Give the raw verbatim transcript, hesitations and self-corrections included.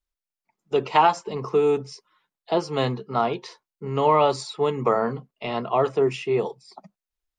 The cast includes Esmond Knight, Nora Swinburn and Arthur Shields.